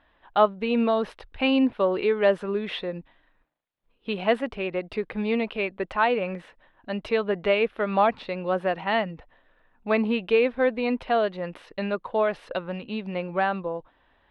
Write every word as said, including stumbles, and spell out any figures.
of the most painful irresolution. He hesitated to communicate the tidings until the day for marching was at hand, when he gave her the intelligence in the course of an evening ramble.